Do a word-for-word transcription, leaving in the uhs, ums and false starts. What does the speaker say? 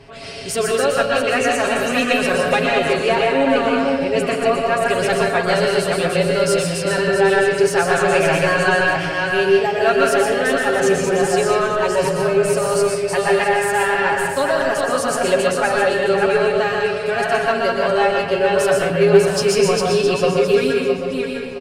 Y sobre todo también gracias a Rui que nos acompaña desde el día uno en este podcast, que nos ha acompañado desde sus campamentos naturales, de Sabas de Granada. Y la verdad nos ayudan a la circulación, a los huesos, a la grasa, a todas las cosas que le prepara el microbiota, que ahora están tan de moda y que lo hemos aprendido muchísimo aquí y con Rui.